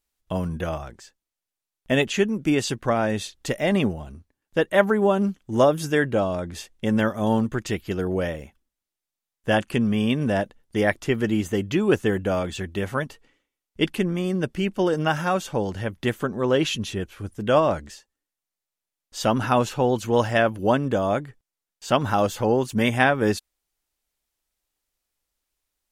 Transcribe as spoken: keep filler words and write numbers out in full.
own dogs. And it shouldn't be a surprise to anyone that everyone loves their dogs in their own particular way. That can mean that the activities they do with their dogs are different. It can mean the people in the household have different relationships with the dogs. Some households will have one dog. Some households may have as